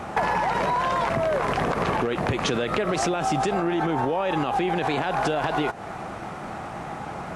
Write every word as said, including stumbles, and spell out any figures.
Great picture there. Gebre Selassie didn't really move wide enough, even if he had uh, had the